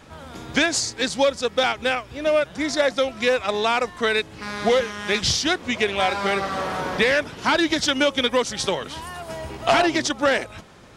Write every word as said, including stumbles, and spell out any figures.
This is what it's about. Now, you know what? These guys don't get a lot of credit where they should be getting a lot of credit. Dan, how do you get your milk in the grocery stores? How do you get your bread?